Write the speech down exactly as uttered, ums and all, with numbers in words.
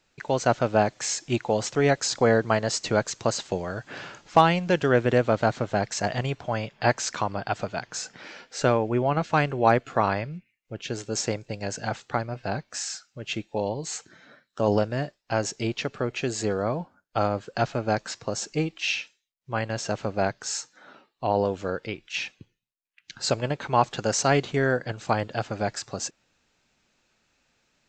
equals f of x equals three x squared minus two x plus four. Find the derivative of f of x at any point x comma f of x. So we want to find y prime, which is the same thing as f prime of x, which equals the limit as h approaches zero of f of x plus h minus f of x all over h. So I'm going to come off to the side here and find f of x plus